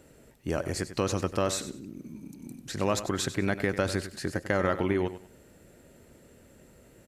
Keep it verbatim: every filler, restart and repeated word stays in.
Ja, ja sitten toisaalta taas siinä laskurissakin näkee tai sitä käyrää, kun liuut